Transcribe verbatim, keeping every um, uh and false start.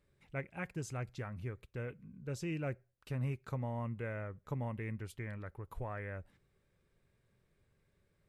like actors like Jang Hyuk, the, does he like can he command uh, command the industry and like require